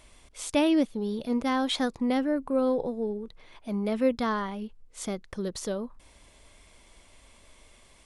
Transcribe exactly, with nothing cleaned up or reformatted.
"Stay with me, and thou shalt never grow old and never die," said Calypso.